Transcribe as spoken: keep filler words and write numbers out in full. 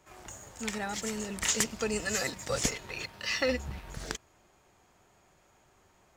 Nos graba poniendo el, poniéndonos el pote, tío.